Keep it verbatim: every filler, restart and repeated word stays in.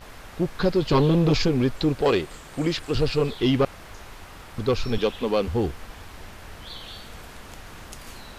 কুখ্যাত চন্দনদস্যুর মৃত্যুর পরে পুলিশ প্রশাসন এইবার দর্শনে যত্নবান হোক।